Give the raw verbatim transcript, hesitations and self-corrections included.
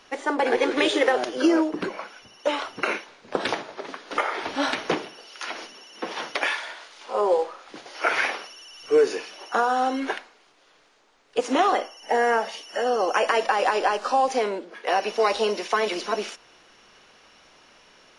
Somebody with information about you. Oh. Who is it? Um, it's Mallet. Uh, oh, I, I, I, I called him uh, before I came to find you. He's probably...